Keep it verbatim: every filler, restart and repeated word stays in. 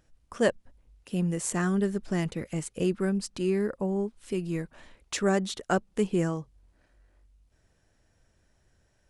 Clip came the sound of the planter as Abram's dear old figure trudged up the hill.